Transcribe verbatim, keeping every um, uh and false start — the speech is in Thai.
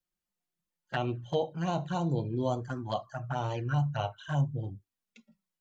ฉันพกหน้าผ้าห่มนอนสะดวกสบายมากกว่าผ้าห่ม